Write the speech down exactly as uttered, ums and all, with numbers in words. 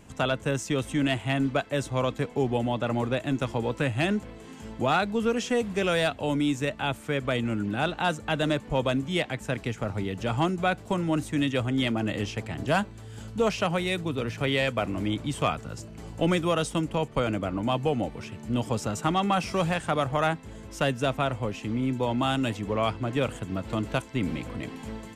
مختلط سیاسیون هند به اظهارات اوباما در مورد انتخابات هند و گزارش گلایه آمیز عفو بین الملل از عدم پابندی اکثر کشورهای جهان و کنوانسیون جهانی منع شکنجه داشته های گزارش های برنامه ای ساعت است. امیدوار هستم تا پایان برنامه با ما باشید. نخست از همه مشروع خبرها را سید ظفر هاشمی با من نجیب الله احمدیار خدمتتان تقدیم میکنیم.